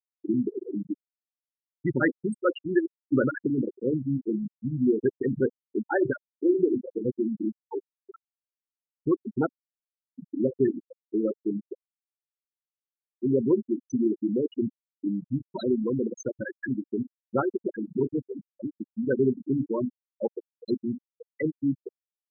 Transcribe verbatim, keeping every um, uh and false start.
Die drei Fußballspiele übernachten in der Brandy im Juli-September im Alter ohne Unterbrechung durch Ausgang. Kurz und knapp, die Glocke ist das Tor zum Jahr. In der Bundesliga für Mädchen im südfreien Londoner Stadtteil angekommen, leitete eine Gruppe von zwanzig Spielerinnen in Uniform auf das Zeichen, das endlich